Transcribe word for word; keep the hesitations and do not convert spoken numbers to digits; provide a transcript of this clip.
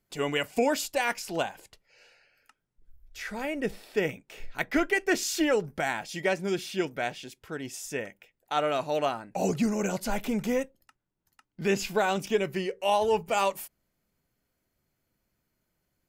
Two, and we have four stacks left. Trying to think. I could get the shield bash. You guys know the shield bash is pretty sick. I don't know. Hold on. Oh, you know what else I can get? This round's gonna be all about